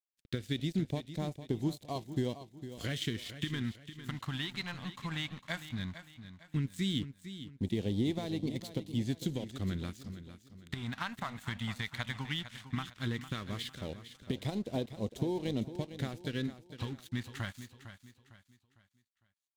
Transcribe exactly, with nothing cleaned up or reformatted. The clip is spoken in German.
dass wir diesen Podcast bewusst auch für freche Stimmen von Kolleginnen und Kollegen öffnen und Sie mit Ihrer jeweiligen Expertise zu Wort kommen lassen. Den Anfang für diese Kategorie macht Alexa Waschkau, bekannt als Autorin und Podcasterin Hoax Mistress.